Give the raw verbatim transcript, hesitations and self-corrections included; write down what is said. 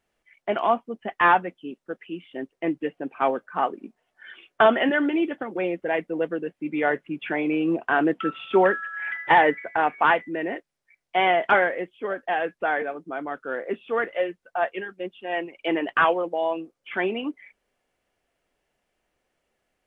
and also to advocate for patients and disempowered colleagues. Um, and there are many different ways that I deliver the C B R T training. Um, it's as short as uh, five minutes, and, or as short as, sorry, that was my marker, as short as uh, intervention in an hour-long training.